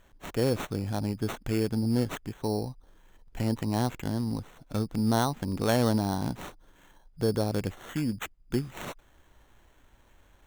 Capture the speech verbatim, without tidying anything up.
Scarcely had he disappeared in the mist before, panting after him with open mouth and glaring eyes, there darted a huge beast.